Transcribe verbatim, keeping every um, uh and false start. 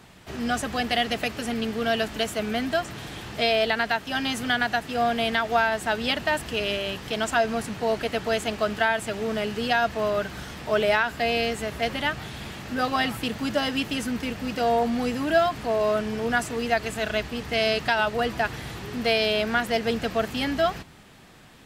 No se pueden tener defectos en ninguno de los tres segmentos. Eh, la natación es una natación en aguas abiertas que, que no sabemos un poco qué te puedes encontrar según el día por oleajes, etcétera. Luego el circuito de bici es un circuito muy duro con una subida que se repite cada vuelta de más del veinte por ciento.